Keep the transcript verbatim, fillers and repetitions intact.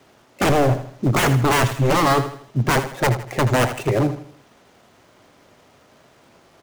in God Bless Europe, Doctor Kevorkian.